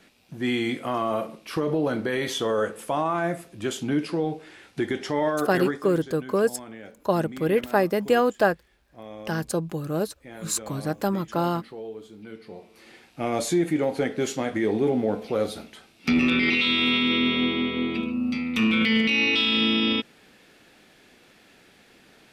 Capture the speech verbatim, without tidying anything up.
The uh, treble and bass are at five, just neutral. The guitar, फारीक करतकच corporate फायदे देंवतात. ताचो बरोच हुस्को जाता म्हाका. Uh, see if you don't think this might be a little more pleasant.